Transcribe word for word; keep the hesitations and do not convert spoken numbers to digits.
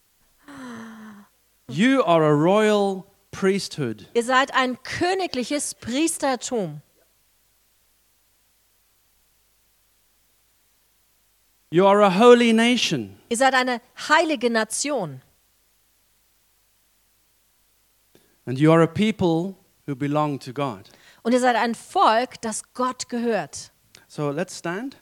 You are a royal priesthood. Ihr seid ein königliches Priestertum. You are a holy nation. Ihr seid eine heilige Nation. And you are a people who belong to God. Und ihr seid ein Volk, das Gott gehört. So let's stand.